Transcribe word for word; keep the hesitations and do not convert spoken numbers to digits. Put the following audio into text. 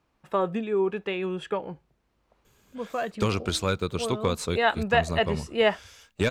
faret vild i otte dage ude i skoven. Hvorfor er de Тоже присылает эту штуку от своих ja, каких-то знакомых. Det, ja. Я